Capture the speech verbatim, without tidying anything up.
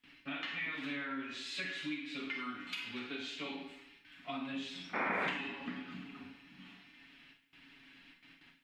That pail there is six weeks of burning with this stove on this field.